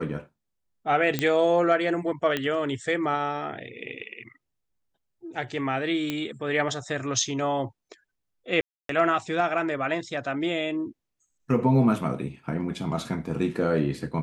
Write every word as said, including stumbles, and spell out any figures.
Collar. A ver, yo lo haría en un buen pabellón, IFEMA, eh, aquí en Madrid, podríamos hacerlo, si no, eh, Barcelona, ciudad grande, Valencia también. Propongo más Madrid. Hay mucha más gente rica y se